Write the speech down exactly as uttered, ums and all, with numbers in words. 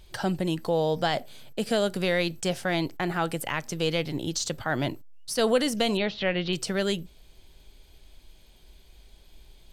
company goal, but it could look very different on how it gets activated in each department. So what has been your strategy to really